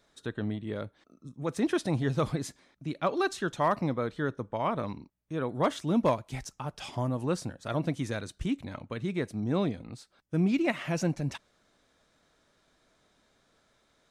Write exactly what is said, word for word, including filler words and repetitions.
sticker media. What's interesting here, though, is the outlets you're talking about here at the bottom. You know, Rush Limbaugh gets a ton of listeners. I don't think he's at his peak now, but he gets millions. The media hasn't entirely